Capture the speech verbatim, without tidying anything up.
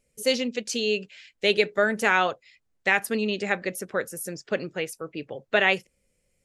decision fatigue, they get burnt out. That's when you need to have good support systems put in place for people. But I